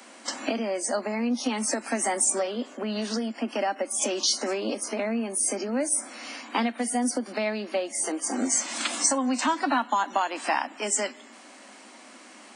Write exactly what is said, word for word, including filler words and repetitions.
It is. Ovarian cancer presents late. We usually pick it up at stage three. It's very insidious, and it presents with very vague symptoms. So when we talk about body fat, is it